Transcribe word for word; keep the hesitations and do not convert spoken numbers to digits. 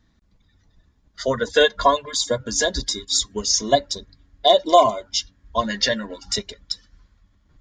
For the third Congress, representatives were selected at-large on a general ticket.